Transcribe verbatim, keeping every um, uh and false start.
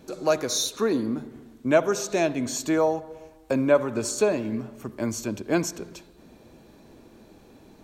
like a stream, never standing still and never the same from instant to instant.